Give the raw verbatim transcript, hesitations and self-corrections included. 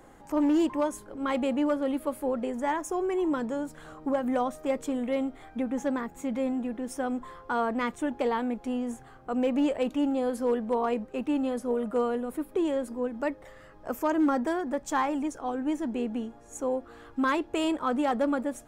For me, it was, my baby was only for four days. There are so many mothers who have lost their children due to some accident, due to some uh, natural calamities, uh, maybe eighteen years old boy, eighteen years old girl or fifty years old. But uh, for a mother, the child is always a baby. So my pain or the other mother's